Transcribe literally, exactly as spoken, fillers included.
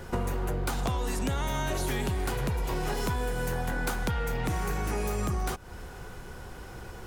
all these nights we